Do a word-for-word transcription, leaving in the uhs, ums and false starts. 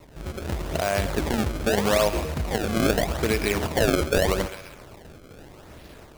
and to perform well, absolutely all of us.